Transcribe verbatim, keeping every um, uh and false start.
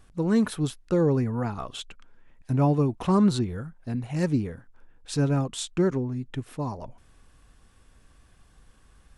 The lynx was thoroughly aroused, and although clumsier and heavier, set out sturdily to follow.